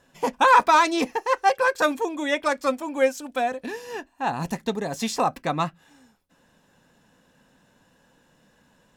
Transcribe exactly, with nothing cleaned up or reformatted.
A páni, klakson funguje, klakson funguje, super. A tak to bude asi šlapkama.